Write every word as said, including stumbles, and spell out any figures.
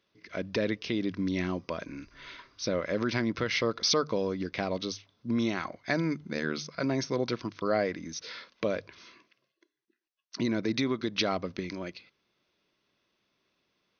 a dedicated meow button. So every time you push circle, your cat will just meow. And there's a nice little different varieties. But, you know, they do a good job of being like,